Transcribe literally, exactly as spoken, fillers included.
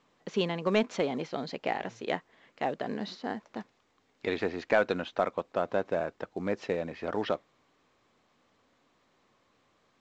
siinä niin kuin metsäjänis on se kärsijä käytännössä. Että. Eli se siis käytännössä tarkoittaa tätä, että kun metsäjänis ja rusa